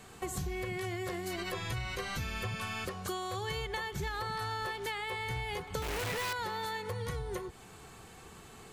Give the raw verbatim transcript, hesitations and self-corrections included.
कोई न जाने तुम्हारा